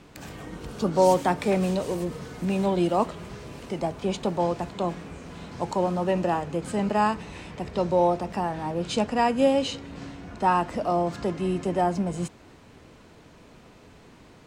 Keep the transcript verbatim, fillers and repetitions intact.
To bolo také minulý rok, teda tiež to bolo takto okolo novembra, decembra, tak to bolo taká najväčšia krádež, tak o, vtedy teda sme zistili,